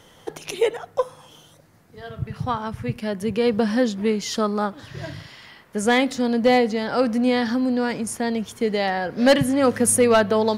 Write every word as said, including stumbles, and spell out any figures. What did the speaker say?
تكرهنا. يا ربي خوا عفوك هادي جاي بهجت بي إن شاء الله. دەزانیت چۆنە دایجیان ئەو دنیا هەموو نوع ئینسانێکی تێدا مەرج نییە و کەسەی وا دەوڵەم